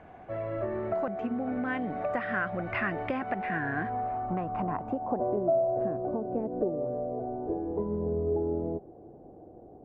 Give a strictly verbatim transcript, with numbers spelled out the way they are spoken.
คนที่มุ่งมั่นจะหาหนทางแก้ปัญหาในขณะที่คนอื่นหาข้อแก้ตัว